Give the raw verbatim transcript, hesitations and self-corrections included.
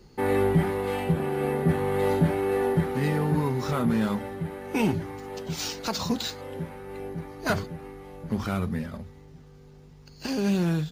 Hey jongen, hoe gaat het met jou? Hm, gaat het goed? Ja. Hoe gaat het met jou? Uh...